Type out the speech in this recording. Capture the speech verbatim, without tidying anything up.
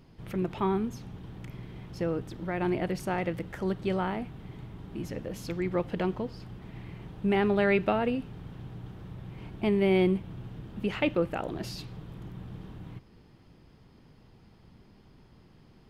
from the pons. So it's right on the other side of the colliculi. These are the cerebral peduncles. Mammillary body, and then the hypothalamus.